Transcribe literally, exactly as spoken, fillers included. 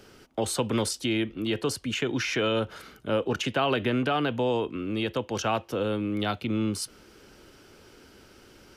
osobnosti. Je to spíše už určitá legenda, nebo je to pořád nějakým